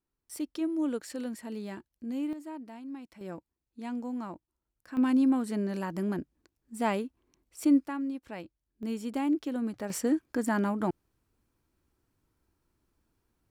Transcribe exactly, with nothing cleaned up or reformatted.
सिक्किम मुलुग सोलोंसालिआ नैरोजा दाइन मायथाइयाव यांगंआव खामानि मावजेननो लादोंमोन, जाय सिनतामनिफ्राय नैजिदाइन किल'मिटारसो गोजानाव दं।